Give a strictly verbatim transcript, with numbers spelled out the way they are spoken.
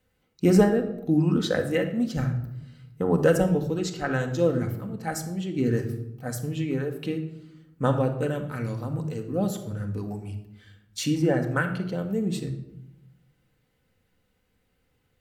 یه ذره غرورش اذیت میکرد. یه مدت هم با خودش کلنجار رفت، اما تصمیمشو گرفت. تصمیمشو گرفت که من باید برم علاقمو ابراز کنم به امید. چیزی از من که کم نمیشه.